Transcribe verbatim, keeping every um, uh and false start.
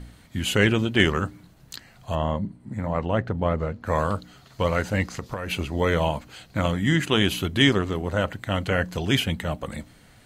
you say to the dealer, um, you know, I'd like to buy that car, but I think the price is way off. Now, usually it's the dealer that would have to contact the leasing company